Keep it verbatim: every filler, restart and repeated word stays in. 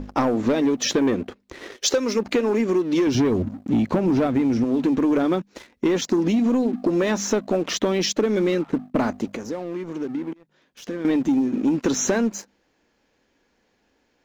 ao Velho Testamento. Estamos no pequeno livro de Ageu e, como já vimos no último programa, este livro começa com questões extremamente práticas. É um livro da Bíblia extremamente interessante